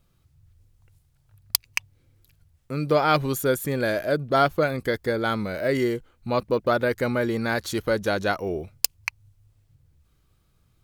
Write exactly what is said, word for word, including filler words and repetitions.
Ŋdɔ aʋu sesĩ le egba ƒe ŋkeke la me eye mɔkpɔkpɔ aɖeke meli na tsi ƒe dzadza o.